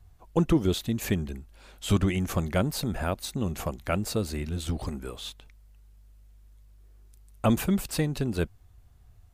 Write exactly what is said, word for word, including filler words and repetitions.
und du wirst ihn finden, so du ihn von ganzem Herzen und von ganzer Seele suchen wirst. Am fünfzehnten September